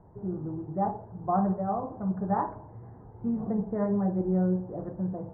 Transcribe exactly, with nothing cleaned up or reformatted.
To Louisette Bonneville from Quebec. She's been sharing my videos ever since I